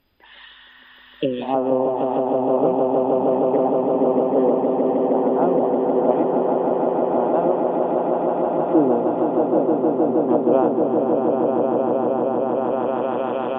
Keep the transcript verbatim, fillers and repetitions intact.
Eh, natural.